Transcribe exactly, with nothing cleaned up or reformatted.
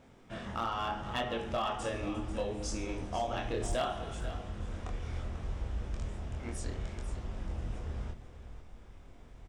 uh, had their thoughts and votes and all that good stuff. Let's see.